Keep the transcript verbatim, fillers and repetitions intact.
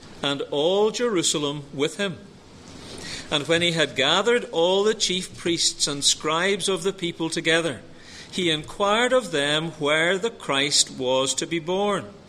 and all Jerusalem with him. And when he had gathered all the chief priests and scribes of the people together, he inquired of them where the Christ was to be born.